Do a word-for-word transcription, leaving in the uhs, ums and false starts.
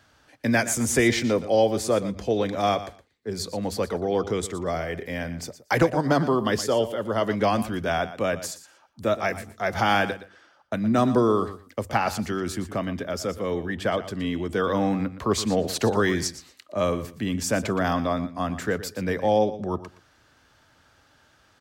And that sensation of all of a sudden pulling up is almost like a roller coaster ride. And I don't remember myself ever having gone through that, but the, I've I've had a number of passengers who've come into S F O reach out to me with their own personal stories of being sent around on, on trips, and they all were